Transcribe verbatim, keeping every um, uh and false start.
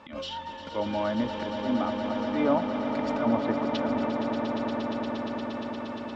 Como en este tema vacío que estamos escuchando.